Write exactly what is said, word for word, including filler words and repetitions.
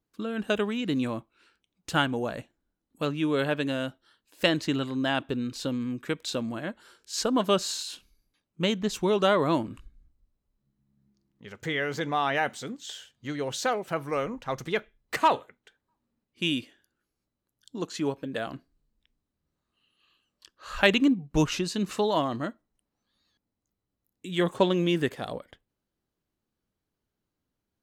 learned how to read in your time away. While you were having a fancy little nap in some crypt somewhere, some of us made this world our own. It appears in my absence, you yourself have learned how to be a coward. He looks you up and down. Hiding in bushes in full armor? You're calling me the coward.